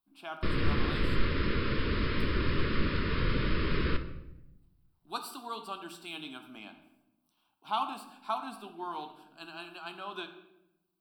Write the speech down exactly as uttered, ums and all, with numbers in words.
chapters of Revelation. What's the world's understanding of man? How does how does the world, and I, I know that